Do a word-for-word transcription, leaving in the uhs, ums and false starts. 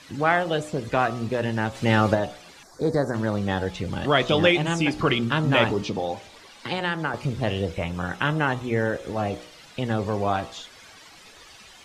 wireless has gotten good enough now that it doesn't really matter too much. Right, the latency is pretty I'm negligible. Not, and I'm not a competitive gamer. I'm not here, like, in Overwatch